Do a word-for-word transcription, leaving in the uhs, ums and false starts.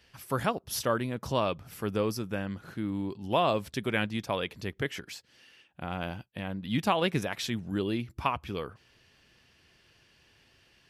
for help starting a club for those of them who love to go down to Utah Lake and take pictures. Uh, and Utah Lake is actually really popular.